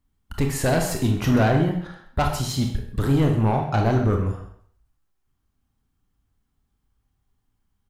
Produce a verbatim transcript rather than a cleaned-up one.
Texas in July participe brièvement à l'album.